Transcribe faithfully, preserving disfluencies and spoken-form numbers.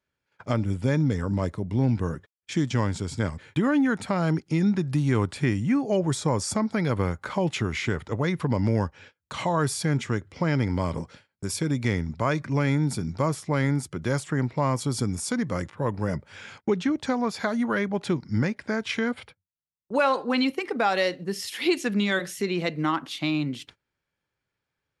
under then-Mayor Michael Bloomberg. She joins us now. During your time in the D O T, you oversaw something of a culture shift away from a more car-centric planning model. The city gained bike lanes and bus lanes, pedestrian plazas, and the City Bike program. Would you tell us how you were able to make that shift? Well, when you think about it, the streets of New York City had not changed